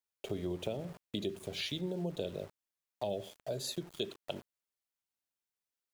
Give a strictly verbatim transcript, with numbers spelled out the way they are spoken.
Toyota bietet verschiedene Modelle auch als Hybrid an.